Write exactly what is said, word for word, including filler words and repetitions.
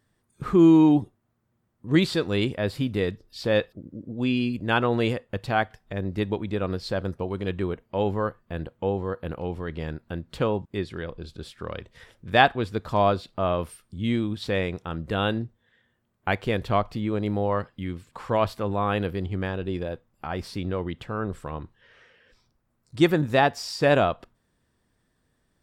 who recently, as he did, said, we not only attacked and did what we did on the seventh, but we're going to do it over and over and over again until Israel is destroyed. That was the cause of you saying, I'm done. I can't talk to you anymore. You've crossed a line of inhumanity that I see no return from. Given that setup,